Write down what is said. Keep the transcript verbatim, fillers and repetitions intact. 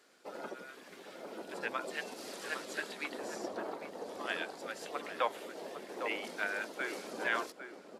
So about ten, ten centimetres higher. So I slackened off the uh, boom down.